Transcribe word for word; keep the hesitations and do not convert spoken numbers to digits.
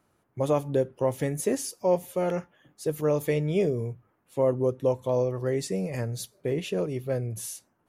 Most of the provinces offer several venues for both local racing and special events.